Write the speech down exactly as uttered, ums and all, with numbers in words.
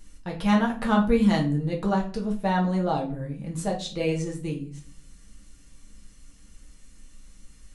I cannot comprehend the neglect of a family library in such days as these.